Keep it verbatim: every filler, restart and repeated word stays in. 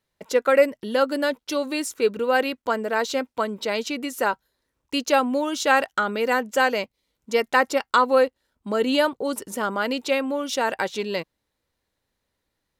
ताचे कडेन लग्न चोवीस फेब्रुवारी पंदराशें पंच्यांयशीं दिसा तिच्या मूळ शार आमेरांत जालें जें ताचे आवय मरियम उझ झामानीचेंय मूळ शार आशिल्लें.